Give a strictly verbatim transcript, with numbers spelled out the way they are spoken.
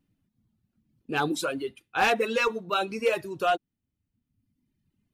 naamusan jechu ayadallee gubbaan gidee ati utaal